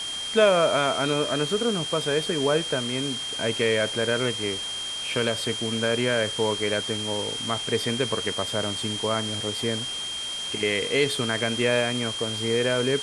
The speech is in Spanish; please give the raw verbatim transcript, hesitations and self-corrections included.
Claro, a, a no- a nosotros nos pasa eso, igual también hay que aclararle que yo la secundaria es como que la tengo más presente porque pasaron cinco años recién, que es una cantidad de años considerable,